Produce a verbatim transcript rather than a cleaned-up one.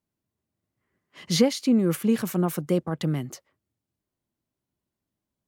zestien uur vliegen vanaf het departement.